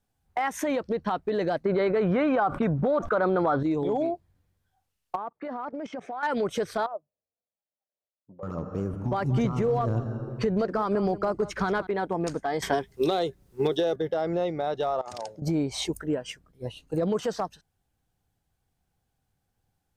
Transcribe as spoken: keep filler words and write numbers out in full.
ऐसे ही अपनी थापी लगाती जाएगा, यही आपकी बहुत करम नवाजी होगी। आपके हाथ में शफा है मुर्शिद साहब। बाकी जो आप खिदमत का हमें मौका, कुछ खाना पीना तो हमें बताएं सर। नहीं, मुझे अभी टाइम नहीं, मैं जा रहा हूँ। जी शुक्रिया शुक्रिया शुक्रिया मुर्शिद साहब।